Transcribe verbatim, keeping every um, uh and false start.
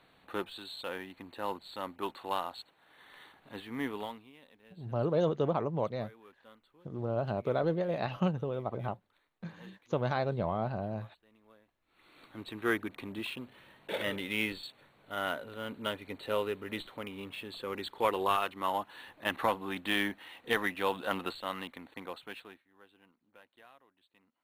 purposes, so you can tell it's um, built to last. As we move along here, it has mà lúc đấy tôi mới học lớp một nha, mà hả tôi đã biết viết lấy áo tôi mới mặc đi học, xong rồi hai con nhỏ hả. It's in very good condition, and it is. Uh, I don't know if you can tell there, but it is twenty inches, so it is quite a large mower, and probably do every job under the sun that you can think of, especially if you're a resident backyard or just in